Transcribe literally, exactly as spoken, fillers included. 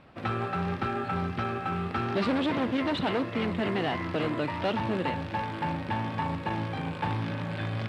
Les hemos ofrecido Salud y Enfermedad por el doctor Febrero.